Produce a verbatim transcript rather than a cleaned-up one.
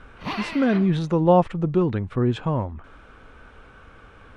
This man uses the loft of the building for his home.